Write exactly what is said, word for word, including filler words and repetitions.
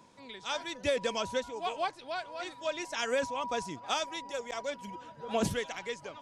English. Every day demonstration. What, what, what, what? If police arrest one person, every day we are going to demonstrate against them.